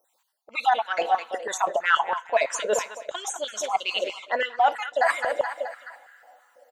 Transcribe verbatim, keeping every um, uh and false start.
we gotta like, like figure something out real quick. So this post sensitivity, and I love that they're